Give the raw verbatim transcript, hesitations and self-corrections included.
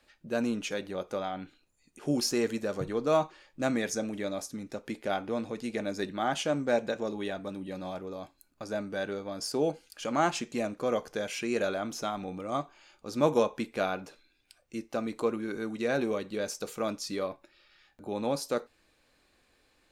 de nincs egyáltalán húsz év ide vagy oda, nem érzem ugyanazt, mint a Picardon, hogy igen, ez egy más ember, de valójában ugyanarról a, az emberről van szó. És a másik ilyen karakter sérelem számomra, az maga a Picard. Itt, amikor ő, ő ugye előadja ezt a francia gonoszt,